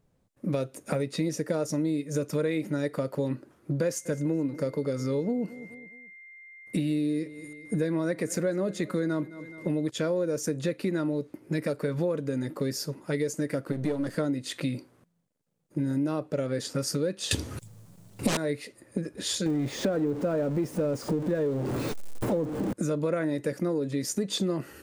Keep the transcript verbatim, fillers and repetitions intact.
But, ali čini se kada smo mi zatvorenih na nekakvom bastard moon, kako ga zovu, i da imamo neke crvene oči koje nam omogućavaju da se jackinamo u nekakve wardene koji su, I guess, nekakve biomehanički naprave, šta su već. I ih šalju taj abis da skupljaju od zaboravljanja tehnologije i slično.